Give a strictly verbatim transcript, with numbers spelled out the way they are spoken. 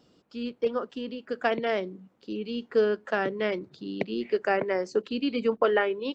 Ki, tengok kiri ke kanan. Kiri ke kanan. Kiri ke kanan. So kiri dia jumpa line ni.